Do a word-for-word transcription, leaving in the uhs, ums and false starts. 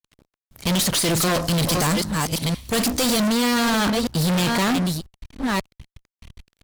ενώ στο εξωτερικό είναι αρκετά. Πρόκειται για μια γυναίκα